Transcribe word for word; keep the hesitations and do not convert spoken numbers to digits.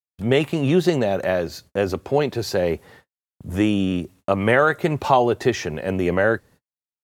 making using that as as a point to say the American politician and the American